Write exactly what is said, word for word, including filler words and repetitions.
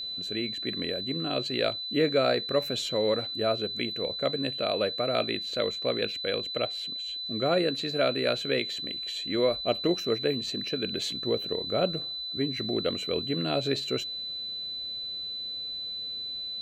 Rīgas pirmajā ģimnāzijā, iegāja profesora Jāzepa Vītola kabinetā, lai parādītu savus klavierspēles prasmes. Un gājiens izrādījās veiksmīgs, jo ar tūkstoš deviņsimt četrdesmit otro gadu viņš, būdams vēl ģimnāzistus,